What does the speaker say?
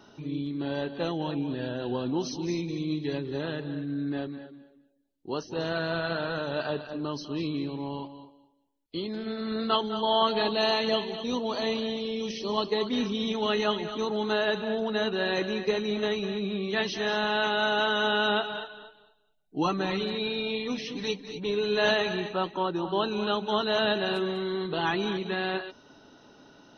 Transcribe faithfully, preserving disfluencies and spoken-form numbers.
ما تولى ونصله جهنم وساءت مصيرا إن الله لا يغفر أن يشرك به ويغفر ما دون ذلك لمن يشاء ومن يشرك بالله فقد ضل ضلالا بعيدا